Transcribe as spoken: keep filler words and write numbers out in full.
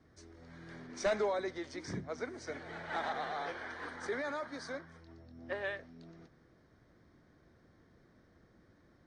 Sen de o hale geleceksin. Hazır mısın? Semiha ne yapıyorsun? Ee,